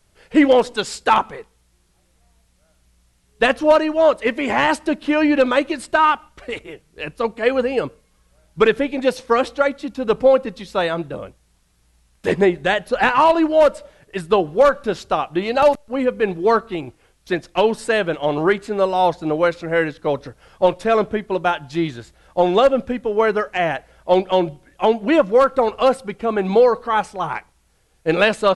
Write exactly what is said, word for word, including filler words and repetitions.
He wants to stop it. That's what he wants. If he has to kill you to make it stop, it's okay with him. But if he can just frustrate you to the point that you say, I'm done, then he, that's, all he wants is the work to stop. Do you know we have been working since oh seven on reaching the lost in the Western heritage culture, on telling people about Jesus, on loving people where they're at, on, on, on we have worked on us becoming more Christ-like and less us